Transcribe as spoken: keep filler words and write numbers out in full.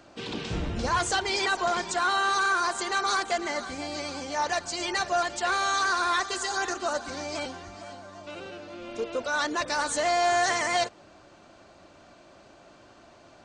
يا سمينة بوچا سينما كنتي يا رچينا بوچا تسود رغوتي تتوكا نكاسي